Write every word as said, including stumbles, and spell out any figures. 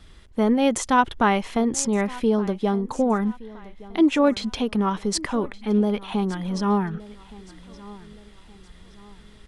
Then they had stopped by a fence near a field of young corn, and George had taken off his coat and let it hang on his arm.